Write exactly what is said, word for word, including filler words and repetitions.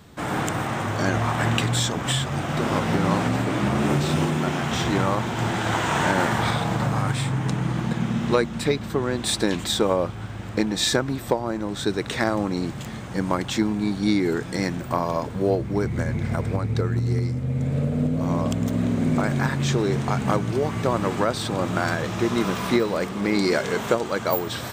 And I get so psyched up, you know, so much, you know. And, gosh. Like, take for instance, uh, in the semifinals of the county in my junior year in uh, Walt Whitman at one thirty-eight, uh, I actually, I, I walked on a wrestling mat. It didn't even feel like me. It felt like I was